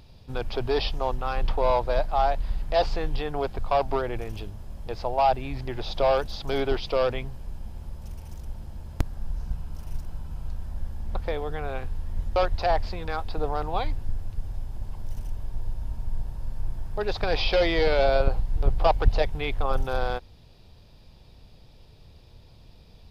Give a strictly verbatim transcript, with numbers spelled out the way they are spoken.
the traditional nine twelve S engine with the carbureted engine. It's a lot easier to start, smoother starting. Okay, we're gonna start taxiing out to the runway. We're just going to show you uh, the proper technique on uh,